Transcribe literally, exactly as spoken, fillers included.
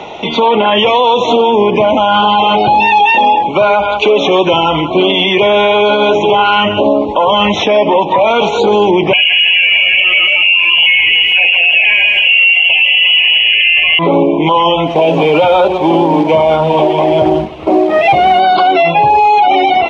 تو نیاسودم وقت که شدم پیر از غم آن شب و فرسودم منتظرت بودم